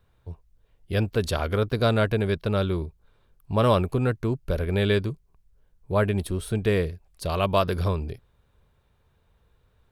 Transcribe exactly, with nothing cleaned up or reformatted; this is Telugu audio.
ఎంత జాగ్రత్తగా నాటిన విత్తనాలు మనం అనుకున్నట్టు పెరగనేలేదు. వాటిని చూస్తుంటే చాలా బాధగా ఉంది.